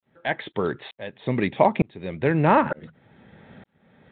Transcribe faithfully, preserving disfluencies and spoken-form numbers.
experts at somebody talking to them. They're not.